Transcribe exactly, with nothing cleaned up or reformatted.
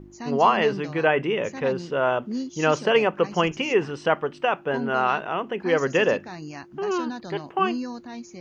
Y is a good idea because, uh, you know, setting up the pointee is a separate step, and uh, I don't think we ever did it. Hmm, good point.